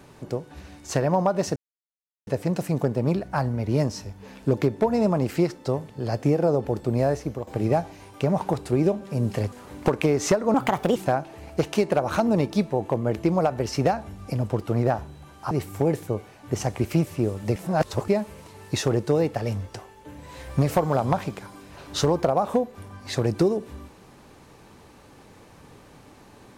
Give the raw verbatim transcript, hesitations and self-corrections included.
seremos más de setecientos cincuenta mil almerienses, lo que pone de manifiesto la tierra de oportunidades y prosperidad que hemos construido entre todos. Porque si algo nos caracteriza es que trabajando en equipo convertimos la adversidad en oportunidad, de esfuerzo, de sacrificio, de sociedad y sobre todo de talento. No hay fórmulas mágicas, solo trabajo y sobre todo